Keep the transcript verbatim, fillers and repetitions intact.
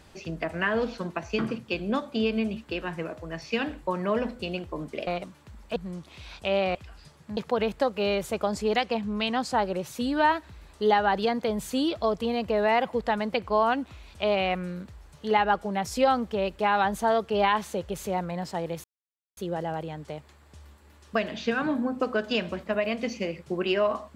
internados son pacientes que no tienen esquemas de vacunación o no los tienen completos. Eh, eh, ¿Es por esto que se considera que es menos agresiva la variante en sí o tiene que ver justamente con eh, la vacunación que, que ha avanzado que hace que sea menos agresiva la variante? Bueno, llevamos muy poco tiempo. Esta variante se descubrió